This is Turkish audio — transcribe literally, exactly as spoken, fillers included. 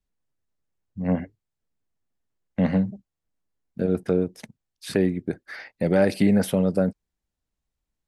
Hı hı. Hı. Evet, evet. Şey gibi. Ya belki yine sonradan